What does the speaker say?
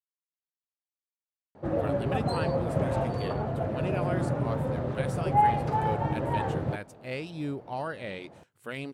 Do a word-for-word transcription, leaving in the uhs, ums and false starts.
For a limited time, listeners can get twenty dollars off their best-selling frames with code ADVENTURE. That's A U R A, frames